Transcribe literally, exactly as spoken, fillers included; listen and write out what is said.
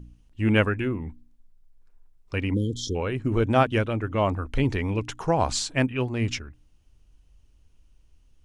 You never do. Lady Mountjoy, who had not yet undergone her painting, looked cross and ill-natured.